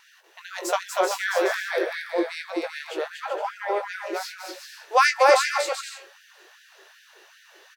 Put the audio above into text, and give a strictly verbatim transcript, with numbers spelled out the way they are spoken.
And so, so here I, I won't be able to mention. Why? Why? Why?